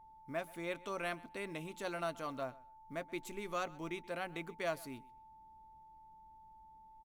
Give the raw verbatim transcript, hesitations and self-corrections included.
ਮੈਂ ਫਿਰ ਤੋਂ ਰੈਂਪ 'ਤੇ ਨਹੀਂ ਚੱਲਣਾ ਚਾਹੁੰਦਾ। ਮੈਂ ਪਿਛਲੀ ਵਾਰ ਬੁਰੀ ਤਰ੍ਹਾਂ ਡਿੱਗ ਪਿਆ ਸੀ।